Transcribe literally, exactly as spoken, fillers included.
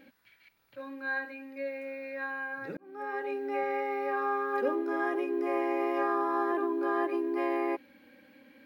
Dungaringeya, dungaringeya, dungaringeya, dungaringeya.